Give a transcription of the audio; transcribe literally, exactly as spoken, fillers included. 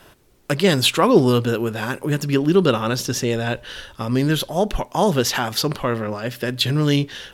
again, struggle a little bit with that. We have to be a little bit honest to say that. I mean, there's all part, all of us have some part of our life that generally